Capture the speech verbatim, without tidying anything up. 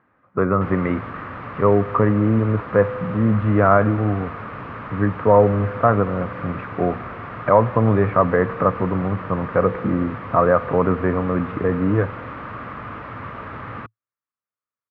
dois anos e meio, eu criei uma espécie de diário virtual no Instagram, assim, tipo, é óbvio que eu não deixo aberto pra todo mundo, porque eu não quero que aleatórios vejam meu dia a dia,